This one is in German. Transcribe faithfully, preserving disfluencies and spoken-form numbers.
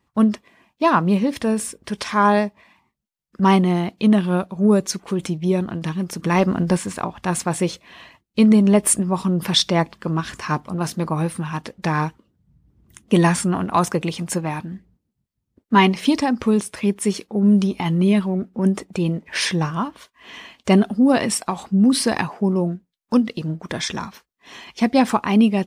Und ja, mir hilft es total, meine innere Ruhe zu kultivieren und darin zu bleiben. Und das ist auch das, was ich in den letzten Wochen verstärkt gemacht habe und was mir geholfen hat, da gelassen und ausgeglichen zu werden. Mein vierter Impuls dreht sich um die Ernährung und den Schlaf. Denn Ruhe ist auch Muße, Erholung und eben guter Schlaf. Ich habe ja vor einiger